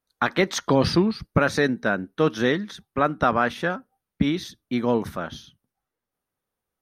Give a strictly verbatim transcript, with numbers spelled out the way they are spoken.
Aquests cossos presenten tots ells planta baixa, pis i golfes.